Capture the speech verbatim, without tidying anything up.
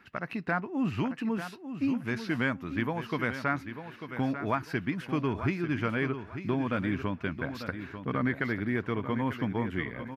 para quitar os últimos investimentos. E vamos conversar com o arcebispo do Rio de Janeiro, Dom Urani João Tempesta. Dom Urani, que alegria tê-lo conosco. Um bom dia.